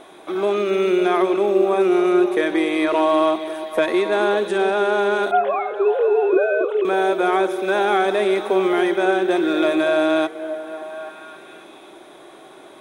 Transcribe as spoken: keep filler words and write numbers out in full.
علوا كبيرا فإذا جاء ما بعثنا عليكم عبادا لنا